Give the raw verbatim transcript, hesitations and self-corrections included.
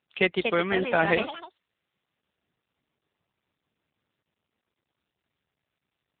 ¿Qué tipo, ¿Qué tipo de mensaje? mensaje?